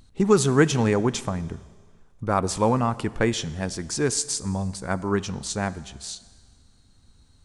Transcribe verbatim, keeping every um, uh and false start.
He was originally a witch-finder, about as low an occupation as exists amongst Aboriginal savages.